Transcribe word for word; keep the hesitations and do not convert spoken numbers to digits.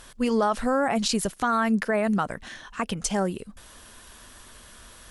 We love her, and she's a fine grandmother, I can tell you.